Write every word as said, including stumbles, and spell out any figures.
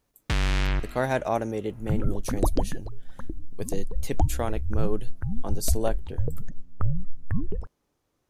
The car had automated manual transmission, with a Tiptronic mode on the selector.